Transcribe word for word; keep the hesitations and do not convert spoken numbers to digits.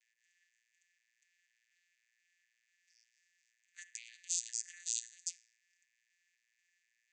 а ты любишь раскрашивать?